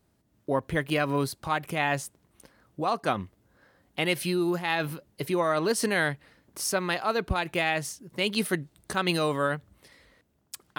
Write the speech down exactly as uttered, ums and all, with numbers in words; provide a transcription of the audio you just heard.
or Pirkei Avos podcast, welcome. And if you have, if you are a listener to some of my other podcasts, thank you for coming over.